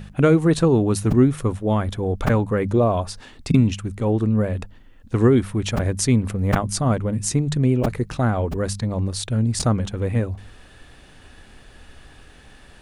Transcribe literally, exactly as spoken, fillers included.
and over it all was the roof of white or pale grey glass, tinged with golden red, the roof which I had seen from the outside when it seemed to me like a cloud resting on the stony summit of a hill.